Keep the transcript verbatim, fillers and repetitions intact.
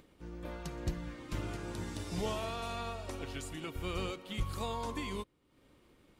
Moi, je suis le feu qui grandit.